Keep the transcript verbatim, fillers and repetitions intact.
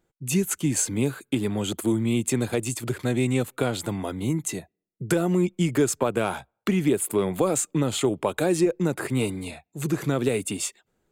Детский смех, или, может, вы умеете находить вдохновение в каждом моменте? Дамы и господа, приветствуем вас на шоу-показе «Натхнение». Вдохновляйтесь!